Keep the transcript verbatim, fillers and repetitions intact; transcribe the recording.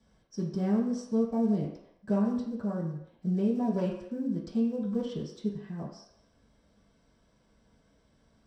So down the slope I went, got into the garden, and made my way through the tangled bushes to the house.